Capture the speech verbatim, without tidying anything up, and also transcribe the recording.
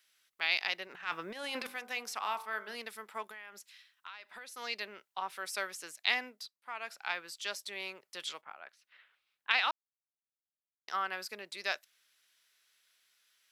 right? I didn't have a million different things to offer, a million different programs. I personally didn't offer services and products. I was just doing digital products. I also on I was going to do that